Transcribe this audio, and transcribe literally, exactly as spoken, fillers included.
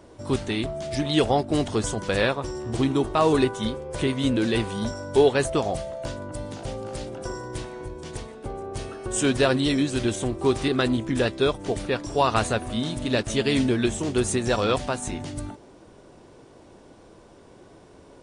Côté, Julie rencontre son père, Bruno Paoletti, Kevin Levy, au restaurant. Ce dernier use de son côté manipulateur pour faire croire à sa fille qu'il a tiré une leçon de ses erreurs passées.